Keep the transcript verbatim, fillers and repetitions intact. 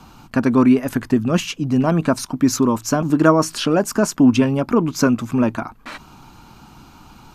Kategorię efektywność i dynamika w skupie surowca wygrała Strzelecka Spółdzielnia Producentów Mleka.